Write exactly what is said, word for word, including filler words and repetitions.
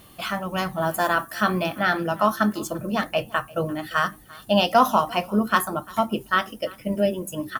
ทางโรงแรมของเราจะรับคำแนะนำแล้วก็คำติชมทุกอย่างไปปรับปรุงนะคะยังไงก็ขออภัยคุณลูกค้าสำหรับข้อผิดพลาดที่เกิดขึ้นด้วยจริงๆค่ะ